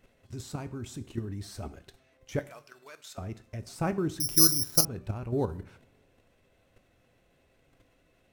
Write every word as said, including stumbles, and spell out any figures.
the Cybersecurity Summit. Check out their website at cybersecurity summit dot org